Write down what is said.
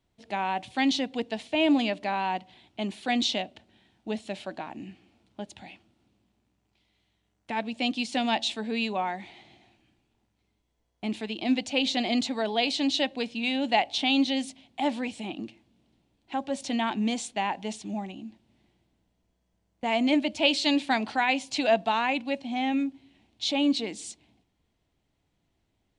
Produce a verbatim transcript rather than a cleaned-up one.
with God, friendship with the family of God, and friendship with the forgotten. Let's pray. God, we thank you so much for who you are and for the invitation into relationship with you that changes everything. Help us to not miss that this morning. That an invitation from Christ to abide with him changes